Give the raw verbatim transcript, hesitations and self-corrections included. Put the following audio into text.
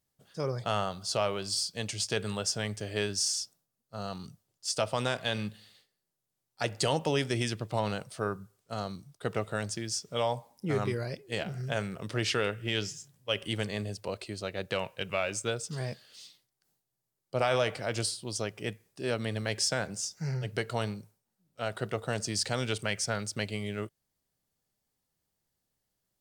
Totally. Um, so I was interested in listening to his um, stuff on that. And I don't believe that he's a proponent for um, cryptocurrencies at all. You would um, be right. Yeah. Mm-hmm. And I'm pretty sure he was like, even in his book, he was like, I don't advise this. Right. But I like, I just was like, it, I mean, it makes sense. Mm-hmm. Like Bitcoin, uh, cryptocurrencies kind of just make sense, making you